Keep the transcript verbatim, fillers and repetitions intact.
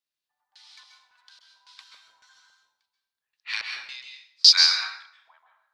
Happy Sam.